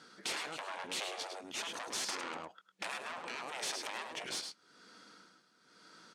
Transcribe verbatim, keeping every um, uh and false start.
calculator machines and then calculating now, and how it has advantages.